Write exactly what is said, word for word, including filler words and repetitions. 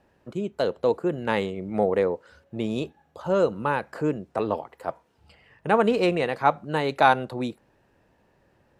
ที่เติบโตขึ้นในโมเดลนี้เพิ่มมากขึ้นตลอดครับณวันนี้เองเนี่ยนะครับในการทวี